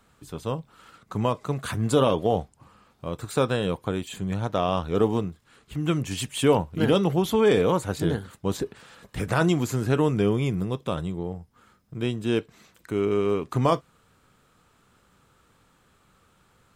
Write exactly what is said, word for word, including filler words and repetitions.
있어서 그만큼 간절하고 어, 특사단의 역할이 중요하다. 여러분 힘 좀 주십시오. 네. 이런 호소예요, 사실. 네. 뭐 세, 대단히 무슨 새로운 내용이 있는 것도 아니고. 근데 이제 그 그만큼